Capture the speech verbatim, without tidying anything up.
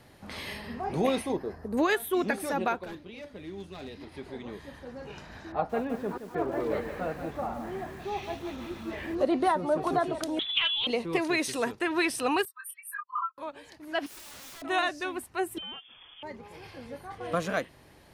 Двое суток. Двое суток мы собака. Мы приехали и узнали эту всю фигню. Остальным всем было. Ребят, мы все, куда все, только все. не все, Ты все, вышла, все, все. ты вышла. Мы спасли собаку. Да, да, мы спасли. Пожрать.